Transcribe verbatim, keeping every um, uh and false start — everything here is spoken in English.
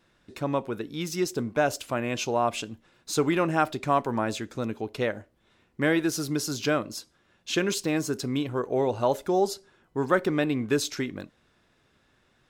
Come up with the easiest and best financial option, so we don't have to compromise your clinical care. Mary, this is Missus Jones. She understands that to meet her oral health goals, we're recommending this treatment.